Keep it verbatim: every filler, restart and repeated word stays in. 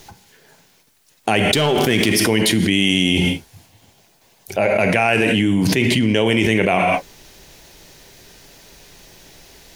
I don't think it's going to be a, a guy that you think you know anything about